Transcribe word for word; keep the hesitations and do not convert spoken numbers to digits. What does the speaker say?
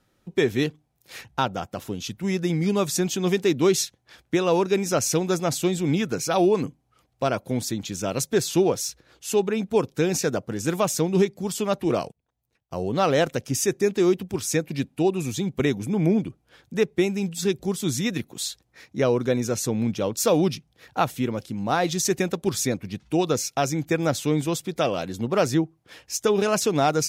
O P V. A data foi instituída em mil novecentos e noventa e dois pela Organização das Nações Unidas, a ONU, para conscientizar as pessoas sobre a importância da preservação do recurso natural. A ONU alerta que setenta e oito por cento de todos os empregos no mundo dependem dos recursos hídricos, e a Organização Mundial de Saúde afirma que mais de setenta por cento de todas as internações hospitalares no Brasil estão relacionadas